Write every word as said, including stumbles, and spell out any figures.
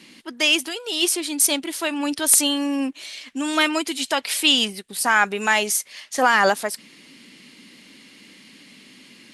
Desde o início, a gente sempre foi muito assim, não é muito de toque físico, sabe? Mas, sei lá, ela faz